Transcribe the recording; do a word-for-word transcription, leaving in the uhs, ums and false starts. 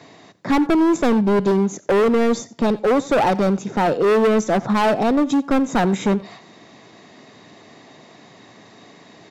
Companies and buildings owners can also identify areas of high energy consumption